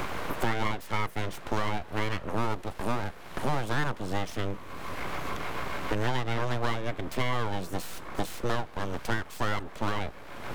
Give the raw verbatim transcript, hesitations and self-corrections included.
three eighths half inch plate, ran it in a horizontal position, and really the only way you can tell is the, the slope on the top side plate.